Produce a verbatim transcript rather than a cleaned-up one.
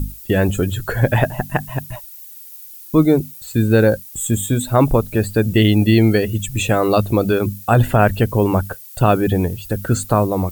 diyen çocuk. Bugün sizlere Süssüz Ham Podcast'te değindiğim ve hiçbir şey anlatmadığım alfa erkek olmak tabirini, işte kız tavlamak,